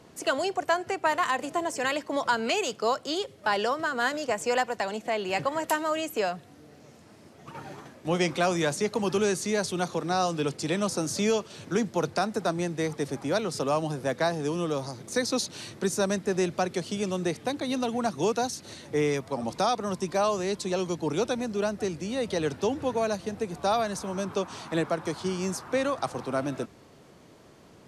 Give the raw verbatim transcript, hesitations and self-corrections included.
Música muy importante para artistas nacionales como Américo y Paloma Mami, que ha sido la protagonista del día. ¿Cómo estás, Mauricio? Muy bien, Claudia. Así es como tú lo decías, una jornada donde los chilenos han sido lo importante también de este festival. Los saludamos desde acá, desde uno de los accesos, precisamente del Parque O'Higgins, donde están cayendo algunas gotas, eh, como estaba pronosticado, de hecho, y algo que ocurrió también durante el día y que alertó un poco a la gente que estaba en ese momento en el Parque O'Higgins, pero afortunadamente